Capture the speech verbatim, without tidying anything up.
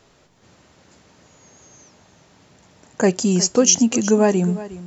какие источники говорим